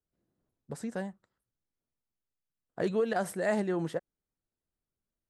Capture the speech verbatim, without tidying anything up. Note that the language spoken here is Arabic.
بسيطه يعني. هيجي يقول لي اصل اهلي ومش